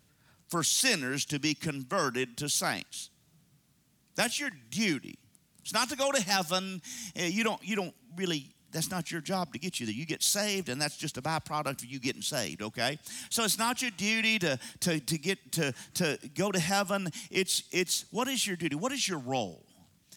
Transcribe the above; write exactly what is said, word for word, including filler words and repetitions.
for sinners to be converted to saints. That's your duty. It's not to go to heaven. You don't, you don't really, that's not your job to get you there. You get saved, and that's just a byproduct of you getting saved, okay? So it's not your duty to, to, to get to, to go to heaven. It's, it's what is your duty? What is your role?